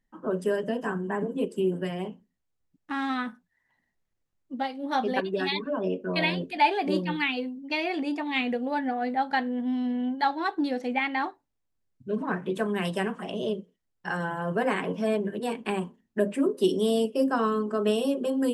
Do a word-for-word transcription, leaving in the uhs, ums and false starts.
Rồi chơi tới tầm ba bốn giờ chiều về. À, vậy cũng hợp Thì lý tầm giờ nha. đó là đẹp Cái đấy rồi. cái đấy là đi Ừ, trong ngày, cái đấy là đi trong ngày được luôn rồi, đâu cần đâu có mất nhiều thời gian đâu. đúng rồi, đi trong ngày cho nó khỏe em. Ờ, với lại thêm nữa nha. À, đợt trước chị nghe cái con con bé bé My